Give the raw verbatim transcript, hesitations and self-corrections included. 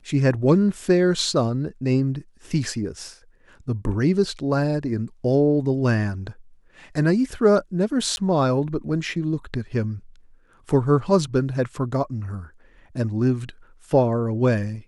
She had one fair son named Theseus, the bravest lad in all the land, and Aithra never smiled but when she looked at him, for her husband had forgotten her, and lived far away.